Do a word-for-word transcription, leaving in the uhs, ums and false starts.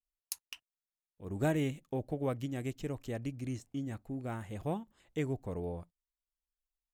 Ũrugarĩ ũkũgwa nginya gĩkĩro kĩa degrees inya kuga heho ĩgũkorwo